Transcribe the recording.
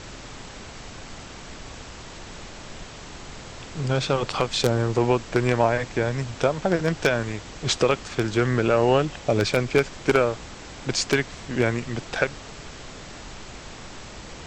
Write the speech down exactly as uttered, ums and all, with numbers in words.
ماشي، ما تخافش يعني، نظبط الدنيا معاك يعني. انت اهم حاجة ان انت يعني اشتركت في الجيم الاول، علشان في ناس كتيرة بتشترك في- يعني بتحب